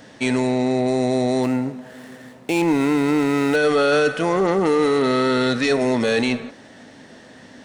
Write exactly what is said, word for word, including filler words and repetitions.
إنما تنذر من